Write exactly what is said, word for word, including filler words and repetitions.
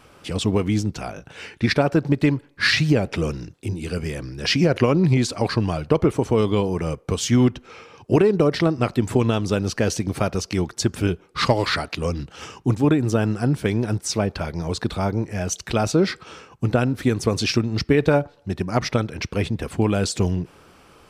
aus Oberwiesenthal. Die startet mit dem Skiathlon in ihrer W M. Der Skiathlon hieß auch schon mal Doppelverfolger oder Pursuit oder in Deutschland nach dem Vornamen seines geistigen Vaters Georg Zipfel Schorschathlon und wurde in seinen Anfängen an zwei Tagen ausgetragen, erst klassisch und dann vierundzwanzig Stunden später mit dem Abstand entsprechend der Vorleistungen